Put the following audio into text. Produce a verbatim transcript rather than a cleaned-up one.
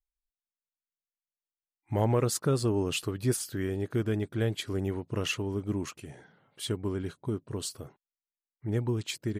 Мама рассказывала, что в детстве я никогда не клянчил и не выпрашивал игрушки. Все было легко и просто. Мне было четыре